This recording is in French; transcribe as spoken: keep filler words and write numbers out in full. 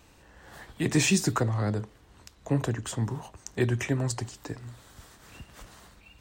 Il était fils de Conrad, comte à Luxembourg, et de Clémence d'Aquitaine.